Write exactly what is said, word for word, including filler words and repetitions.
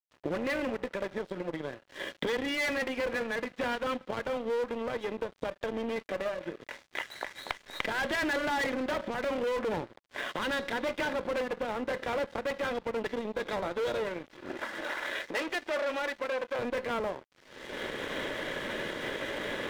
ஒன்னே மட்டும் கடைசியா சொல்ல முடியல. பெரிய நடிகர்கள் நடிச்சாதான் படம் ஓடும்னா எந்த சட்டமுமே கிடையாது. கதை நல்லா இருந்தா படம் ஓடும். ஆனா கதைக்காக படம் எடுத்த அந்த காலம், கதைக்காக படம் எடுக்கிற இந்த காலம். அது வேற நெஞ்ச தொடர மாதிரி படம் எடுத்த அந்த காலம்.